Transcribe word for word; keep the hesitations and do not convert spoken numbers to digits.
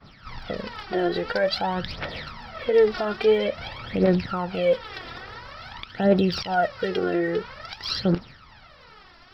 There's your card slot. Hidden pocket, hidden pocket, I D slot, regular, some